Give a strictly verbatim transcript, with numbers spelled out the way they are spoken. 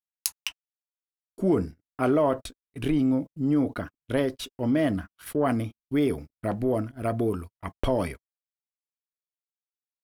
kuon, alot, ring'o, nyuka, rech, omena, fwani, wiu, rabuon, rabolo, apoyo.